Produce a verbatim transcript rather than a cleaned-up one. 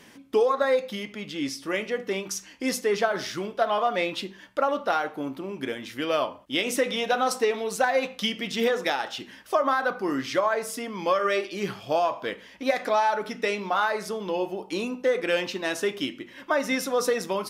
toda a equipe de Stranger Things esteja junta novamente para lutar contra um grande vilão. E em seguida nós temos a equipe de resgate, formada por Joyce, Murray e Hopper. E é claro que tem mais um novo integrante nessa equipe, mas isso vocês vão